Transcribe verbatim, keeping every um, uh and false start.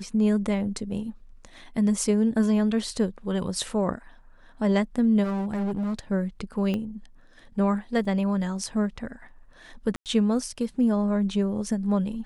kneeled down to me, and as soon as I understood what it was for, I let them know I would not hurt the Queen, nor let anyone else hurt her, but that she must give me all her jewels and money,